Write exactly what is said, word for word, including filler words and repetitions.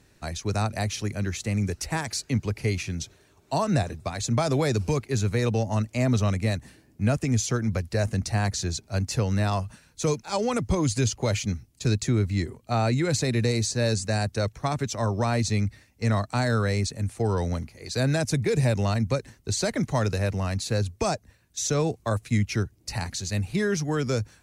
without actually understanding the tax implications on that advice. And by the way, the book is available on Amazon. Again, Nothing is Certain But Death and Taxes Until Now. So I want to pose this question to the two of you. Uh, U S A Today says that uh, profits are rising in our I R As and four oh one k's. And that's a good headline. But the second part of the headline says, but so are future taxes. And here's where the